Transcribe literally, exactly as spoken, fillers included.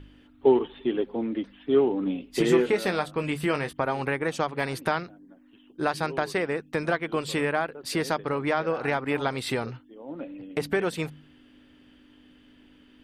porsi le condizioni. Si surgiesen las condiciones para un regreso a Afganistán, la Santa Sede tendrá que considerar si es apropiado reabrir la misión. Espero sin